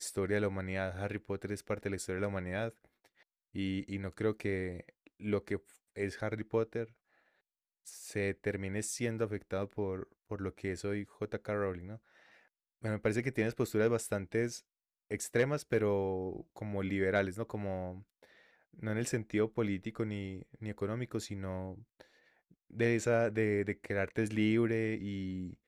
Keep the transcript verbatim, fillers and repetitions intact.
historia de la humanidad. Harry Potter es parte de la historia de la humanidad. Y, y no creo que lo que es Harry Potter se termine siendo afectado por, por lo que es hoy J K Rowling, ¿no? Bueno, me parece que tienes posturas bastante extremas, pero como liberales, ¿no? Como no en el sentido político ni, ni económico, sino de esa, de, de que el arte es libre y,